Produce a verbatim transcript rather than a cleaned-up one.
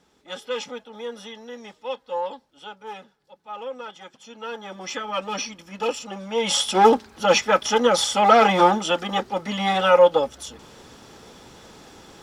Jesteśmy tu między innymi po to, żeby opalona dziewczyna nie musiała nosić w widocznym miejscu zaświadczenia z solarium, żeby nie pobili jej narodowcy.